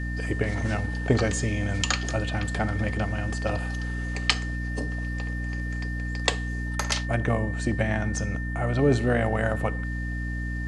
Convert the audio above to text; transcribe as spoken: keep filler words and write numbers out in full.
taping, you know, things I'd seen, and other times kind of making up my own stuff. I'd go see bands, and I was always very aware of what